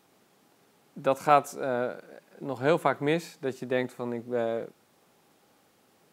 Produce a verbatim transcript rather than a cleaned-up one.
dat gaat uh, nog heel vaak mis. Dat je denkt van, ik, uh,